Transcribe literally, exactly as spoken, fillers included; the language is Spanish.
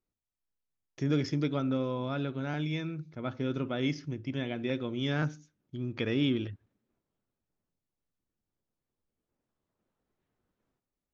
Siento que siempre cuando hablo con alguien, capaz que de otro país, me tira una cantidad de comidas increíble.